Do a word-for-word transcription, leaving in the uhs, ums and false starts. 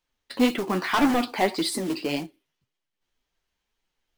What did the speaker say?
Түүхэнд хар мөр тарьж ирсэн билээ.